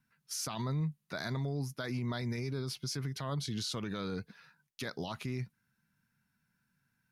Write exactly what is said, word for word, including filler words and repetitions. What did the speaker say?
summon the animals that you may need at a specific time. So you just sort of got to get lucky.